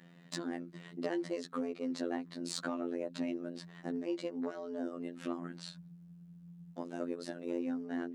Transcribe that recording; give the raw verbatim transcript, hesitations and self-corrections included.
time, Dante's great intellect and scholarly attainment had made him well known in Florence. Although he was only a young man,